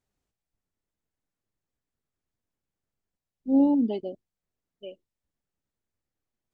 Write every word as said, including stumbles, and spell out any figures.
오, 네네. 네.